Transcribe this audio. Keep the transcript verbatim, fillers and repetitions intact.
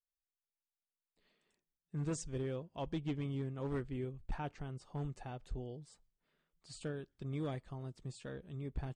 In this video, I'll be giving you an overview of Patran's Home tab tools. To start the new icon lets me start a new Patran